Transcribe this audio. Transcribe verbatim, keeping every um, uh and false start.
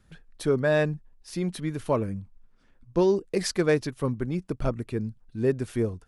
to a man seemed to be the following. Bull, excavated from beneath the publican, led the field.